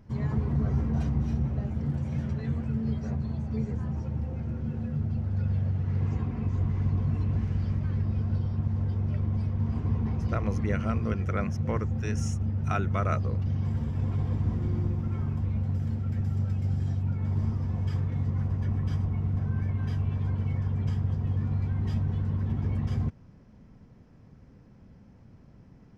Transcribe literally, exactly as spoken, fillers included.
Estamos viajando en Transportes Alvarado.